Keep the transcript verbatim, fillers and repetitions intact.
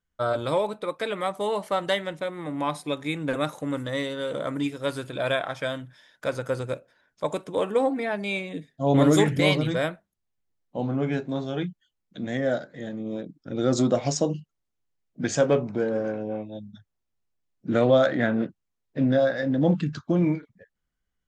اللي هو كنت بتكلم معاه، فهو فاهم دايما، فاهم معصلجين دماغهم ان هي امريكا غزت العراق عشان كذا كذا كذا. فكنت بقول لهم يعني هو من منظور وجهة تاني، نظري فاهم. هو من وجهة نظري إن هي يعني الغزو ده حصل بسبب آه، اللي هو يعني إن إن ممكن تكون